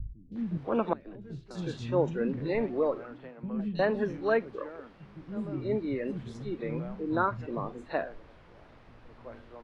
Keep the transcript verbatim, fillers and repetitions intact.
One of my eldest children, named William, then his leg broke. The Indians, perceiving, they knocked him on his head.